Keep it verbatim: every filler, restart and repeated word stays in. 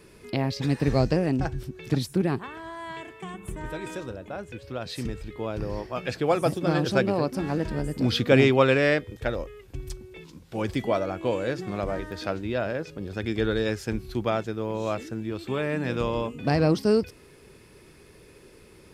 Ea asimetrikoa ote den, tristura. Eta zer dela, eta tristura asimetrikoa edo... Ez que igual batzutan... Ez dakit, musikaria igual ere, claro, poetikoa dalako, ez? Nola baita esaldia, ez? Baina ez dakit gero ere zentzu bat edo hartzen dio zuen, edo... Bai, ba, uste dut,